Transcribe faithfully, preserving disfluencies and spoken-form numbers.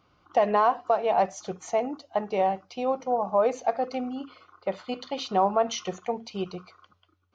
Danach war er als Dozent an der Theodor-Heuss-Akademie der Friedrich-Naumann-Stiftung tätig.